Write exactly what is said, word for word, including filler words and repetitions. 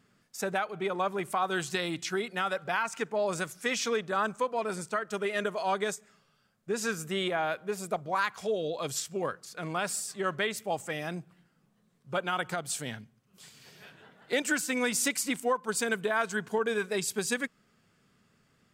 Said that would be a lovely Father's Day treat. Now that basketball is officially done, football doesn't start till the end of August. This is the uh, this is the black hole of sports, unless you're a baseball fan, but not a Cubs fan. Interestingly, sixty-four percent of dads reported that they specifically